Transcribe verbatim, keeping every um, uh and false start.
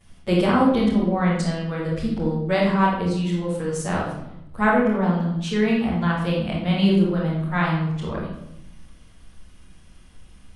They galloped into Warrenton, where the people, red-hot as usual for the South, crowded around them, cheering and laughing, and many of the women crying with joy.